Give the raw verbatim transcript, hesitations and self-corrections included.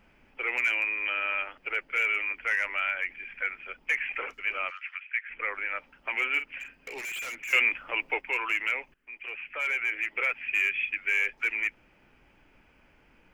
Rămâne un uh, reper în întreaga mea existență. Extraordinar, a fost extraordinar. Am văzut un eșantion al poporului meu într-o stare de vibrație și de demnitate